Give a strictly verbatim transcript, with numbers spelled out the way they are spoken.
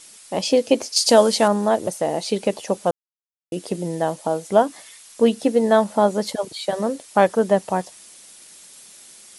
Ya, şirket içi çalışanlar mesela şirkette çok fazla iki binden fazla. Bu iki binden fazla çalışanın farklı depart